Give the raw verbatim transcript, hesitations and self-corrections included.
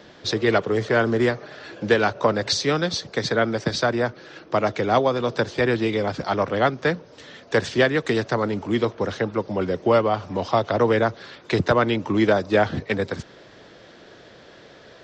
Así que la provincia de Almería, de las conexiones que serán necesarias para que el agua de los terciarios llegue a los regantes, terciarios que ya estaban incluidos, por ejemplo, como el de Cuevas, Mojácar o Vera, que estaban incluidas ya en el terciario.